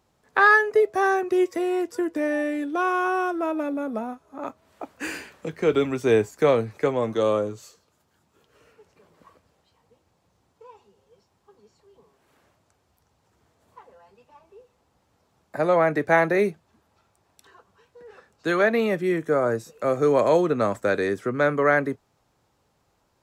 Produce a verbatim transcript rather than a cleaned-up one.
Andy Pandy's here today, la la la la la. I couldn't resist. Go, come on, guys. Hello, Andy Pandy. Do any of you guys, or who are old enough, that is, remember Andy